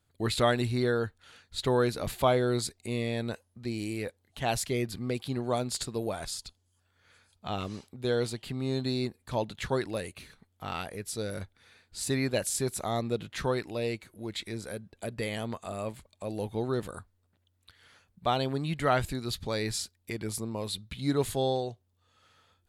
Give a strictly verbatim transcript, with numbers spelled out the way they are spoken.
We're starting to hear stories of fires in the Cascades making runs to the west. Um, there's a community called Detroit Lake. Uh, it's a city that sits on the Detroit Lake, which is a, a dam of a local river. Bonnie, when you drive through this place, it is the most beautiful